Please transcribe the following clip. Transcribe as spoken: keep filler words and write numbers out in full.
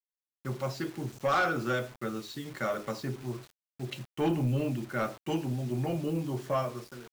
eu passei por várias épocas assim, cara. Eu passei por o que todo mundo, cara, todo mundo no mundo fala da seleção.